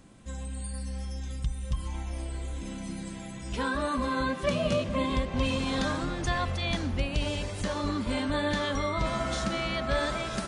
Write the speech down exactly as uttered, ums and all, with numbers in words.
Kom und flieg mit mir und auf dem Weg zum Himmel hoch schwebe ich.